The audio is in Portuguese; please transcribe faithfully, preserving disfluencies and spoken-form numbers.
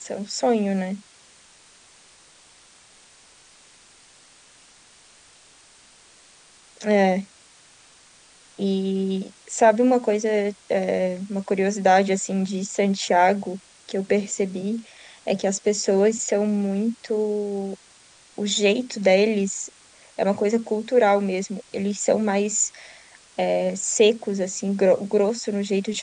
Isso é um sonho, né? É. E sabe uma coisa, é, uma curiosidade assim de Santiago que eu percebi é que as pessoas são muito, o jeito deles é uma coisa cultural mesmo. Eles são mais é, secos assim, gro- grosso no jeito de